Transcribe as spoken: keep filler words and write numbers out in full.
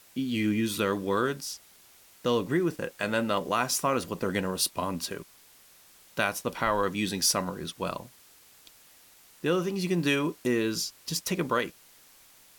you use their words, they'll agree with it. And then the last thought is what they're going to respond to. That's the power of using summary as well. The other things you can do is just take a break.